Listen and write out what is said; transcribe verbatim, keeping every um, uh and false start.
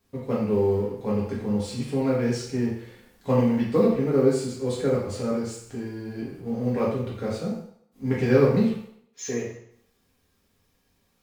Cuando, cuando te conocí fue una vez que, cuando me invitó la primera vez Oscar a pasar este, un, un rato en tu casa, me quedé a dormir. Sí.